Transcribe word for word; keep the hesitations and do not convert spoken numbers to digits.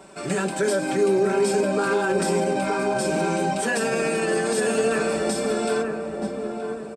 Niente più rimane di te.